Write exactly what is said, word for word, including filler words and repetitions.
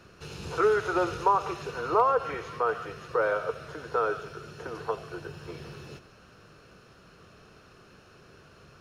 Through to the market's largest mounted sprayer of two thousand two hundred feet.